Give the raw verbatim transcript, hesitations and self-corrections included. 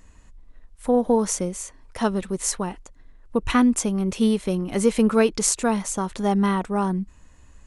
Four horses, covered with sweat, were panting and heaving as if in great distress after their mad run.